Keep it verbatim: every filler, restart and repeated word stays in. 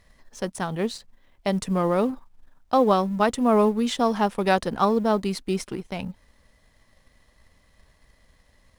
said Saunders. "And tomorrow?" "Oh well, by tomorrow we shall have forgotten all about this beastly thing."